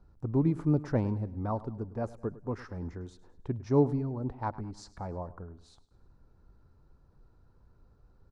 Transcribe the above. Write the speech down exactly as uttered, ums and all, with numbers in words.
The booty from the train had melted the desperate bushrangers to jovial and happy skylarkers.